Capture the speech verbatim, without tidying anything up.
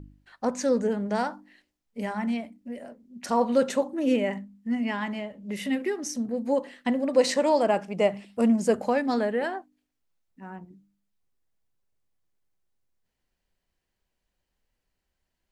atıldığında yani e, tablo çok mu iyi? Yani düşünebiliyor musun? Bu bu hani bunu başarı olarak bir de önümüze koymaları yani.